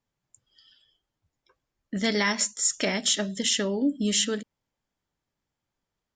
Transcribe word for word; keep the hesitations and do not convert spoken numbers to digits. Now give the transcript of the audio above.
The last sketch of the show usually